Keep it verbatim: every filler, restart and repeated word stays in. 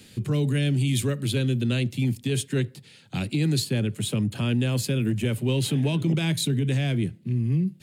the program. He's represented the nineteenth District uh, in the Senate for some time now. Senator Jeff Wilson, welcome back, sir. Good to have you. Mm-hmm.